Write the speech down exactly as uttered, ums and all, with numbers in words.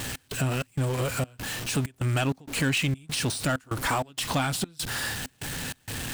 Uh, you know, uh, she'll get the medical care she needs. She'll start her college classes.